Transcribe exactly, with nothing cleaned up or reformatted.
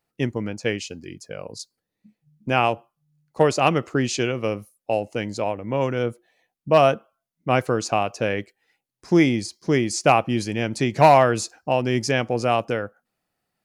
implementation details. Now, of course, I'm appreciative of all things automotive, but my first hot take, please, please stop using empty cars, all the examples out there.